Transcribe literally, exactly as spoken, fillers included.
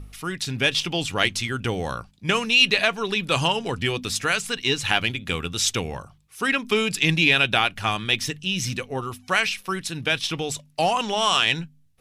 fruits and vegetables right to your door. No need to ever leave the home or deal with the stress that is having to go to the store. freedom foods indiana dot com makes it easy to order fresh fruits and vegetables online